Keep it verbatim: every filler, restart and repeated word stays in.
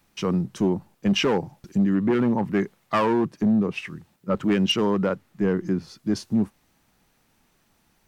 to ensure in the rebuilding of the arrowroot industry that we ensure that there is this new